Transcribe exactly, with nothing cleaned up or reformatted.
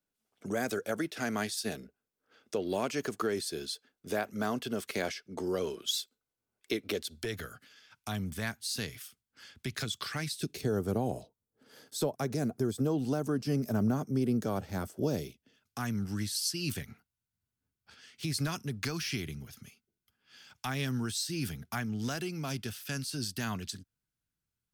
Rather, every time I sin, the logic of grace is that mountain of cash grows. It gets bigger. I'm that safe because Christ took care of it all. So again, there's no leveraging and I'm not meeting God halfway. I'm receiving. He's not negotiating with me. I am receiving. I'm letting my defenses down. It's